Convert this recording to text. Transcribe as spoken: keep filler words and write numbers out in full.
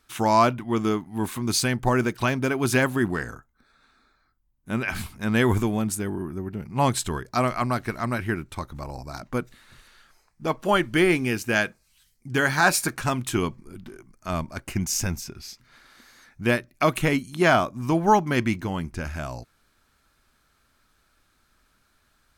fraud were the were from the same party that claimed that it was everywhere, and and they were the ones that were that were doing. Long story. I don't. I'm not gonna, I'm not here to talk about all that. But the point being is that there has to come to a um, a consensus that okay, yeah, the world may be going to hell.